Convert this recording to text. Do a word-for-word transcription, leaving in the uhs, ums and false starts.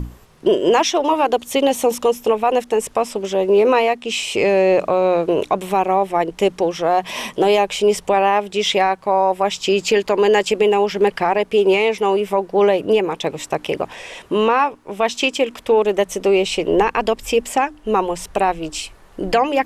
Nasze umowy adopcyjne są skonstruowane w ten sposób, że nie ma jakichś y, y, obwarowań typu, że no jak się nie sprawdzisz jako właściciel, to my na ciebie nałożymy karę pieniężną i w ogóle nie ma czegoś takiego. Ma właściciel, który decyduje się na adopcję psa, ma mu sprawić dom jak